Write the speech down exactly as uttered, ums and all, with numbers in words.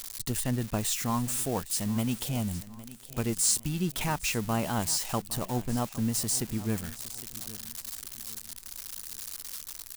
defended by strong forts and many cannon, but its speedy capture by us helped to open up the Mississippi River.